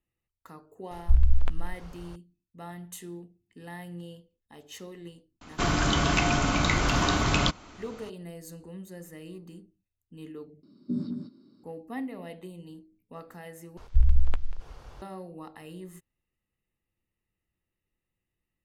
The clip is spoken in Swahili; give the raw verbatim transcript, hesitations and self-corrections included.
Kakwa, Madi, Bantu, Langi, Acholi na lugha inayozungumzwa zaidi ni Lugha. Kwa upande wa dini, wakazi wao wa Aivu